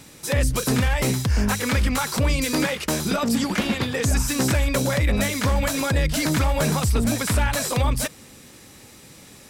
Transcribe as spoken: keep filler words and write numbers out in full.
This, but tonight I can make you my queen and make love to you endless. It's insane the way the name growing, money keep flowing, hustlers moving silent, so I'm t